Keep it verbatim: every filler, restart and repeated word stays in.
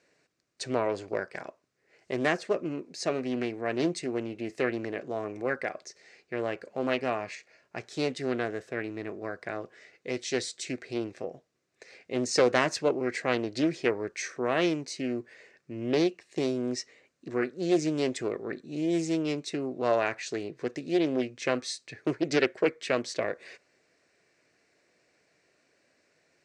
tomorrow's workout. And that's what some of you may run into when you do thirty minute long workouts. You're like, oh my gosh, I can't do another thirty minute workout. It's just too painful. And so that's what we're trying to do here. We're trying to make things, we're easing into it. We're easing into, well, actually, with the eating, we jumped, we did a quick jump start.